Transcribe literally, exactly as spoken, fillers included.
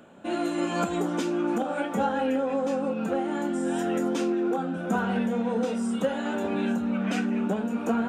One final glance, one final step, one final